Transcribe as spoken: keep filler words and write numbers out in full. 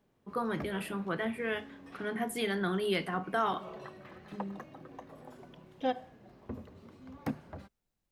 更稳定的生活，但是可能他自己的能力也达不到。嗯，对。